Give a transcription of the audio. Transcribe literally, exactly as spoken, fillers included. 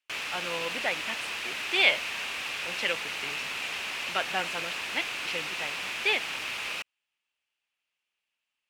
あの舞台に立つって言って、チェロクっていうダンサーの人とね一緒に舞台に立って